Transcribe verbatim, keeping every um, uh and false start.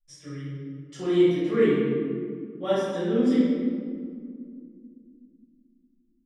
history, twenty-eight to three, was the losing